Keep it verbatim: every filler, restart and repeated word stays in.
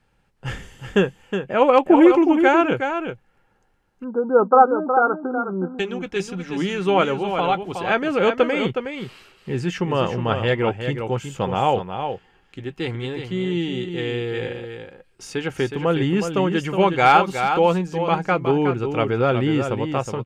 é, o, é o currículo, é o, é o currículo do, cara. do cara. Entendeu? Pra mim, cara, cara, sem nunca ter sido juiz, olha, eu vou falar com você. É mesmo, eu também. Existe uma, Existe uma, uma regra ao quinto constitucional que determina que, que é, seja feita uma lista onde advogados se tornem desembargadores através da lista, votação.